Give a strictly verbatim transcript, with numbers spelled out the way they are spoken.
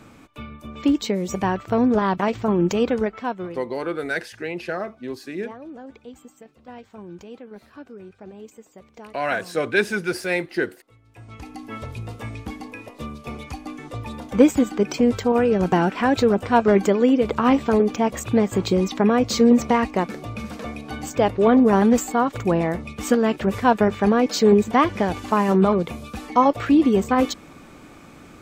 Features about PhoneLab iPhone data recovery. So go to the next screenshot, you'll see it. Download AceSift iPhone data recovery from AceSift dot com. All right, so this is the same chip. This is the tutorial about how to recover deleted iPhone text messages from iTunes Backup. Step one. Run the software. Select Recover from iTunes Backup File Mode. All previous iTunes